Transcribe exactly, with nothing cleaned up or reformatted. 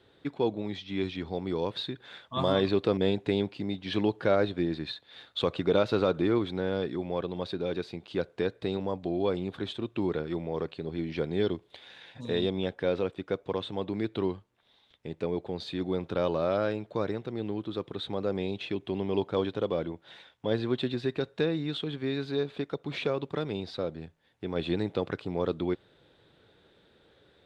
fico alguns dias de home office, mas Aham. eu também tenho que me deslocar às vezes. Só que graças a Deus, né, eu moro numa cidade assim que até tem uma boa infraestrutura. Eu moro aqui no Rio de Janeiro, eh, e a Hum. minha casa ela fica próxima do metrô. Então eu consigo entrar lá em quarenta minutos aproximadamente, eu estou no meu local de trabalho. Mas eu vou te dizer que até isso às vezes é, fica puxado para mim, sabe? Imagina então para quem mora duas